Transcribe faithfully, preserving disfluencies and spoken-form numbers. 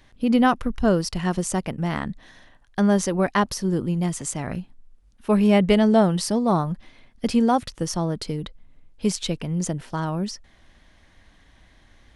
He did not propose to have a second man, unless it were absolutely necessary, for he had been alone so long that he loved the solitude, his chickens and flowers.